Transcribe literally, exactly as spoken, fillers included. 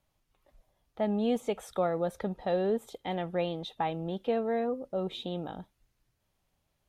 The music score was composed and arranged by Mikuru Oshima.